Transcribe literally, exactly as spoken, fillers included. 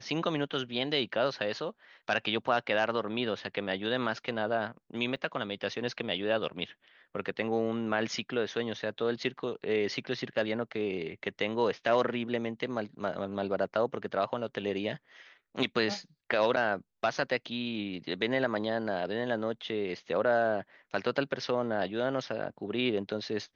cinco minutos bien dedicados a eso para que yo pueda quedar dormido, o sea, que me ayude más que nada. Mi meta con la meditación es que me ayude a dormir, porque tengo un mal ciclo de sueño, o sea, todo el circo, eh, ciclo circadiano que, que tengo está horriblemente mal, mal- malbaratado porque trabajo en la hotelería y pues que ahora pásate aquí, ven en la mañana, ven en la noche, este, ahora faltó tal persona, ayúdanos a cubrir, entonces